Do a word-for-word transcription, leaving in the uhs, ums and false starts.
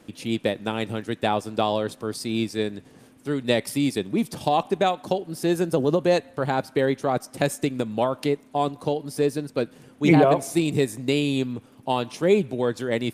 cheap at nine hundred thousand dollars per season through next season. We've talked about Colton Sissons a little bit. Perhaps Barry Trotz testing the market on Colton Sissons, but we you haven't know. seen his name on trade boards or anything.